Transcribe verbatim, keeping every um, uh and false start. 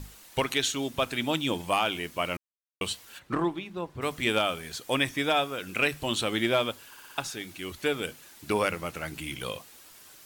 porque su patrimonio vale para nosotros. Rubido Propiedades, honestidad, responsabilidad, hacen que usted duerma tranquilo.